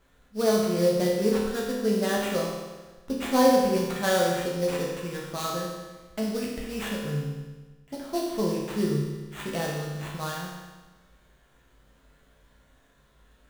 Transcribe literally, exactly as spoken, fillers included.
Well, dear, then it is perfectly natural to try to be entirely submissive to your father, and wait patiently, and hopefully, too, she added with a smile.